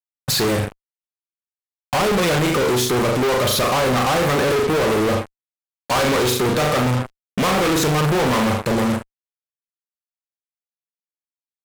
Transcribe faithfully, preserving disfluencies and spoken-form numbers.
Aimo ja Niko istuivat luokassa aina aivan eri puolilla. Aimo istui takana, mahdollisimman huomaamattomana.